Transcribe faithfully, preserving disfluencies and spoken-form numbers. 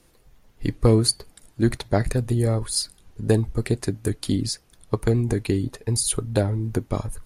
He paused, looked back at the house, then pocketed the keys, opened the gate and strode down the path.